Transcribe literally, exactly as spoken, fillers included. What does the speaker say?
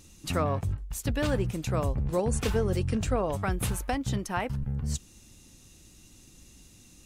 control, stability control, roll stability control, front suspension type,